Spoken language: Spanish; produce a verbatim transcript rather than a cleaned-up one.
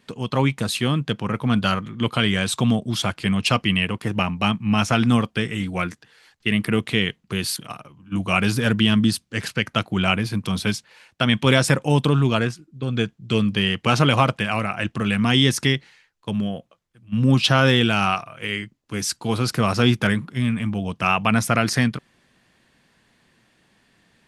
otra ubicación, te puedo recomendar localidades como Usaquén o Chapinero, que van, van más al norte e igual tienen creo que pues lugares de Airbnb espectaculares, entonces también podría ser otros lugares donde, donde puedas alejarte. Ahora, el problema ahí es que como mucha de la eh, pues cosas que vas a visitar en, en, en Bogotá van a estar al centro,